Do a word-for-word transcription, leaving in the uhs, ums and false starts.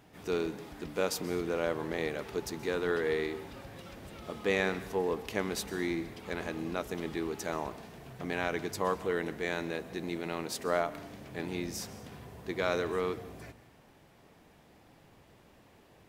The, the best move that I ever made. I put together a, a band full of chemistry, and it had nothing to do with talent. I mean, I had a guitar player in the band that didn't even own a Strat, and he's the guy that wrote